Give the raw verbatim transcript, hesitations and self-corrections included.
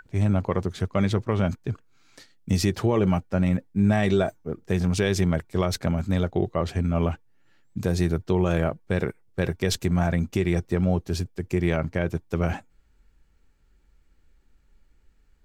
hinnankorotuksia, joka on iso prosentti. Niin siitä huolimatta, niin näillä, tein semmoisen esimerkkilaskelman, että niillä kuukausihinnoilla, mitä siitä tulee ja per, per keskimäärin kirjat ja muut ja sitten kirjaan käytettävä